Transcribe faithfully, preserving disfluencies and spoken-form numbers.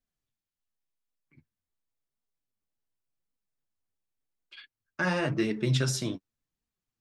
É, de repente assim.